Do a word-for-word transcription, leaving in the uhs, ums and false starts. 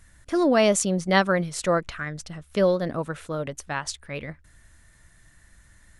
Kilauea seems never in historic times to have filled and overflowed its vast crater.